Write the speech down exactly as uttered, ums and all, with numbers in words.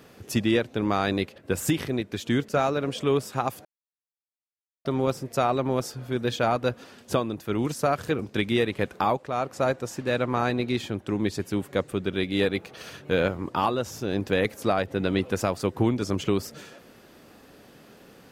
Dezidiert der Meinung, dass sicher nicht der Steuerzahler am Schluss haften muss und zahlen muss für den Schaden, sondern die Verursacher. Und die Regierung hat auch klar gesagt, dass sie dieser Meinung ist. Und darum ist jetzt die Aufgabe von der Regierung, äh, alles in den Weg zu leiten, damit das auch so kommt, dass am Schluss